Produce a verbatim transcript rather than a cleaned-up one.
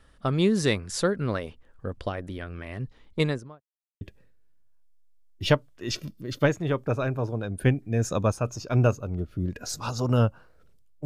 Amusing, certainly, replied the young man, inasmuch. Ich, hab, ich, ich weiß nicht, ob das einfach so ein Empfinden ist, aber es hat sich anders angefühlt. Es war so eine